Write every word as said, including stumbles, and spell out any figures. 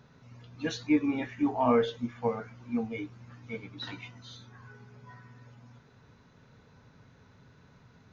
Just give me a few hours before you make any decisions.